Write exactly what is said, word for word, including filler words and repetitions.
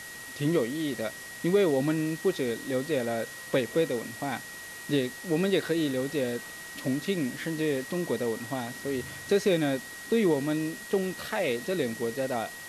挺有意义的，因为我们不只了解了北碚的文化，也我们也可以了解重庆甚至中国的文化，所以这些呢，对于我们中泰这两个国家的